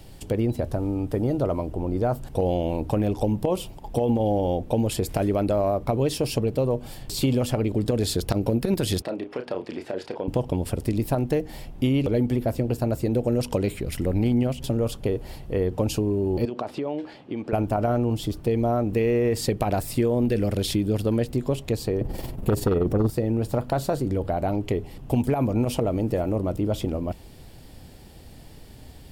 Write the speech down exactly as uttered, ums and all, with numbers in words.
experiencia están teniendo la mancomunidad con, con el compost, cómo, cómo se está llevando a cabo eso, sobre todo si los agricultores están contentos y están dispuestos a utilizar este compost como fertilizante, y la implicación que están haciendo con los colegios. Los niños son los que eh, con su educación implantarán un sistema de separación de los residuos domésticos que se, que se producen en nuestras casas, y lo que harán que cumplamos no solamente la normativa sino más.